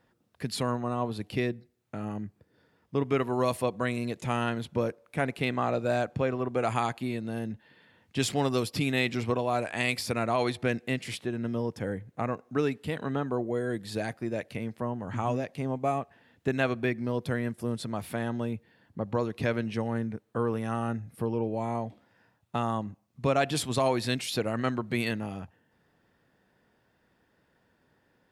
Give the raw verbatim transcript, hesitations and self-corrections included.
concern when I was a kid. Um, a little bit of a rough upbringing at times, but kind of came out of that, played a little bit of hockey, and then just one of those teenagers with a lot of angst, and I'd always been interested in the military. I don't really can't remember where exactly that came from or how that came about. Didn't have a big military influence in my family. My brother Kevin joined early on for a little while. Um, but I just was always interested. I remember being uh,